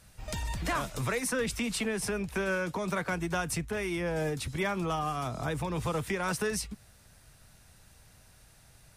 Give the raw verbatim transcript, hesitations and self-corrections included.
Da. Vrei să știi cine sunt contracandidații tăi, Ciprian, la iPhone-ul fără fir astăzi?